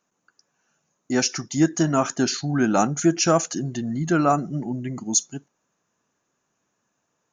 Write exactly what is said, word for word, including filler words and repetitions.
Er studierte nach der Schule Landwirtschaft in den Niederlanden und in Großbritannien.